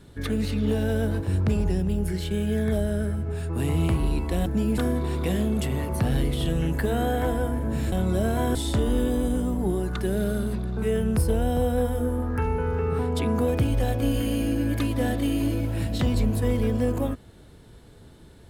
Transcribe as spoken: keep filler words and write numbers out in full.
成型了，你的名字鲜艳了，回答你的感觉太深刻，了是我的原则。经过滴答滴滴答滴，时间淬炼的光。